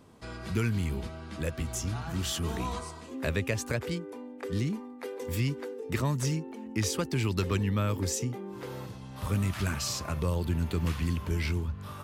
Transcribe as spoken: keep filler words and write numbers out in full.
Dolmio, l'appétit vous sourit. Avec Astrapi, lis, vis, grandis et sois toujours de bonne humeur aussi. Prenez place à bord d'une automobile Peugeot.